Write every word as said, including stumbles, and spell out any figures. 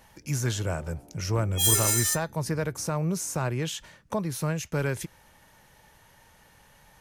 exagerada. Joana Bordalo-Issá considera que são necessárias condições para